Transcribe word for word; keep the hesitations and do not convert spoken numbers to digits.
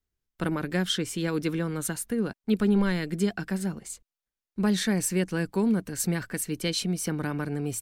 Проморгавшись, я удивленно застыла, не понимая, где оказалась. Большая светлая комната с мягко светящимися мраморными